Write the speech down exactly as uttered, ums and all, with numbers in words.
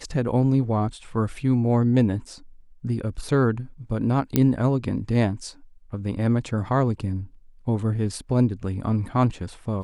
had only watched for a few more minutes the absurd but not inelegant dance of the amateur harlequin over his splendidly unconscious foe.